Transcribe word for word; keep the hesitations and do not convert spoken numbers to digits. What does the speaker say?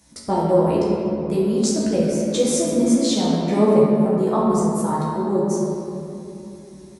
by Lloyd, they reached the place just as Missus Shelby drove in from the opposite side of the woods.